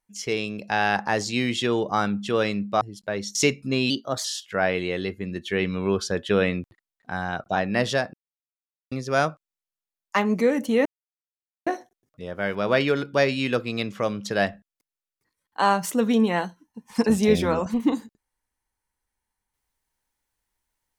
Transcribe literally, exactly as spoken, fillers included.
Uh, as usual, I'm joined by who's based Sydney, Australia, living the dream. We're also joined uh, by Neja as well. I'm good. You? Yeah, very well. Where are you? Where are you logging in from today? Uh, Slovenia, as usual.